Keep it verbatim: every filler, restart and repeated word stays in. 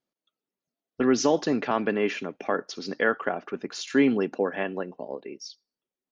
The resulting combination of parts was an aircraft with extremely poor handling qualities.